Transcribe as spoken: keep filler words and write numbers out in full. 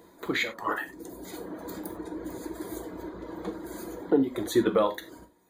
push up on it. And you can see the belt